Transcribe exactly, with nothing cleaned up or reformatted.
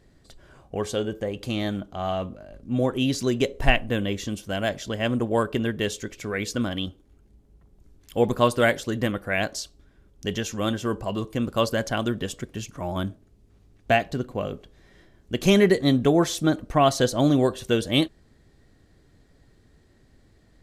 or so that they can uh, more easily get PAC donations without actually having to work in their districts to raise the money, or because they're actually Democrats. They just run as a Republican because that's how their district is drawn. Back to the quote. The candidate endorsement process only works if those ant-